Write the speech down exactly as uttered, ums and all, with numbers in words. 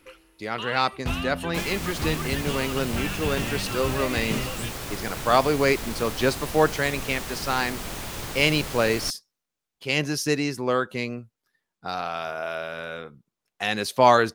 DeAndre Hopkins definitely interested in New England. Mutual interest still remains. He's going to probably wait until just before training camp to sign any place. Kansas City's lurking. Uh, and as far as